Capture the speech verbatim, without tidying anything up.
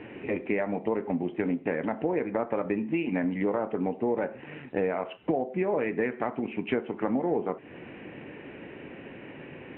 eh, che ha motore combustione interna, poi è arrivata la benzina, è migliorato il motore eh, a scoppio ed è stato un successo clamoroso.